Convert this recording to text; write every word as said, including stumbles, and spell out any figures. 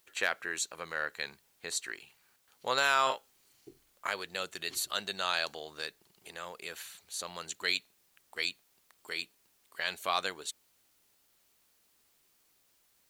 chapters of American history. Well, now, I would note that it's undeniable that, you know, if someone's great, great, great grandfather was